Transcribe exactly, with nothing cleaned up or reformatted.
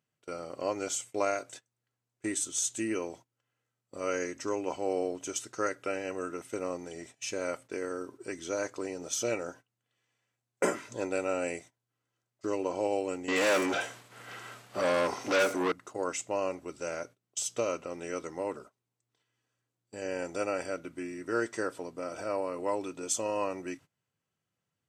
uh, on this flat piece of steel, I drilled a hole just the correct diameter to fit on the shaft there, exactly in the center. And then I drilled a hole in the end uh, that would correspond with that stud on the other motor. And then I had to be very careful about how I welded this on, because